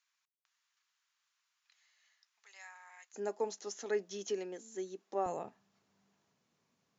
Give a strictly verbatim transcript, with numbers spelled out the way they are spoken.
блядь, знакомство с родителями заебало